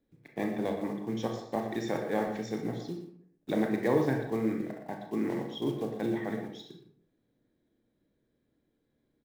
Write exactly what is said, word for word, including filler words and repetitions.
فأنت لو لمّا تكون شخص بتعرف يس يعرف يسعد نَفْسه، لمّا تتجوّز هتكون هتكون مبسوط وهتخلّي اللي حواليك مبسوطين.